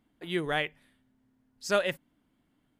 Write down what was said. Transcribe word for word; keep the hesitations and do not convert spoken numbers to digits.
you, right? So if